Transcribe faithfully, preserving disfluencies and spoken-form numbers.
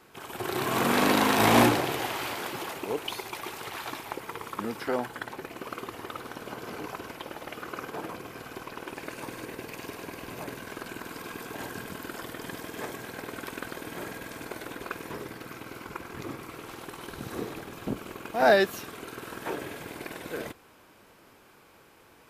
Whoops. Neutral. Alright.